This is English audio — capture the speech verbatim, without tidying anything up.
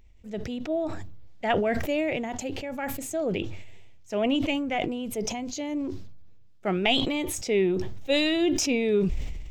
the people that work there, and I take care of our facility. So anything that needs attention, from maintenance to food to